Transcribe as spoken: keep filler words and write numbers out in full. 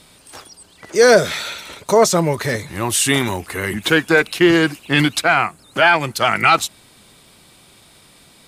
Yeah, of course I'm okay. You don't seem okay. You take that kid into town. Valentine, not...